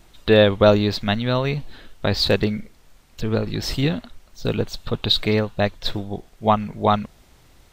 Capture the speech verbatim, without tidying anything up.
the values manually by setting the values here. So let's put the scale back to one one